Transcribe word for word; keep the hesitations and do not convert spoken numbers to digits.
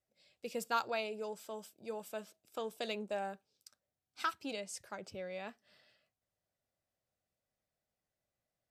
because that way you'll ful- you're f- fulfilling the happiness criteria.